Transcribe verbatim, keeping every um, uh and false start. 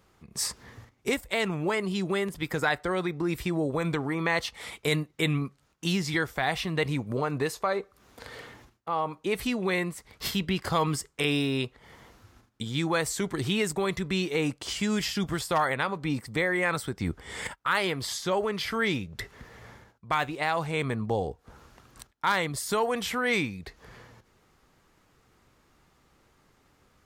If and when he wins, because I thoroughly believe he will win the rematch in, in easier fashion than he won this fight. Um, if he wins, he becomes a U S super. He is going to be a huge superstar, and I'm going to be very honest with you. I am so intrigued by the Al Haymon bull. I am so intrigued.